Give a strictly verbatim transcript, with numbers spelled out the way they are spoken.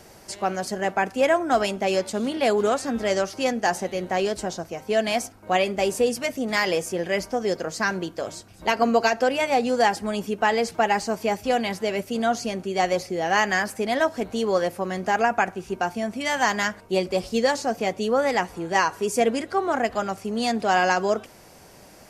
Cuando se repartieron noventa y ocho mil euros entre doscientas setenta y ocho asociaciones, cuarenta y seis vecinales y el resto de otros ámbitos. La convocatoria de ayudas municipales para asociaciones de vecinos y entidades ciudadanas tiene el objetivo de fomentar la participación ciudadana y el tejido asociativo de la ciudad y servir como reconocimiento a la labor